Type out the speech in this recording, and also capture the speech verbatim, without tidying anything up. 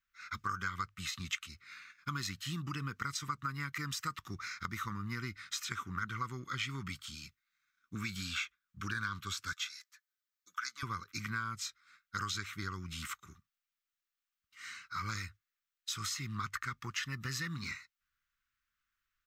a prodávat písničky. A mezi tím budeme pracovat na nějakém statku, abychom měli střechu nad hlavou a živobytí. Uvidíš, bude nám to stačit. Uklidňoval Ignác rozechvělou dívku. Ale co si matka počne beze mě?